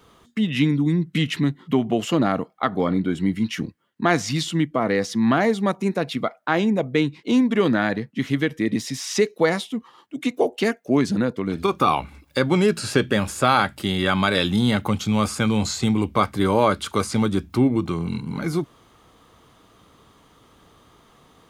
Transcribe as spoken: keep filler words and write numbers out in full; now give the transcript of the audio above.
pedindo o impeachment do Bolsonaro agora em dois mil e vinte e um. Mas isso me parece mais uma tentativa ainda bem embrionária de reverter esse sequestro do que qualquer coisa, né, Toledo? Total. É bonito você pensar que a amarelinha continua sendo um símbolo patriótico acima de tudo, mas o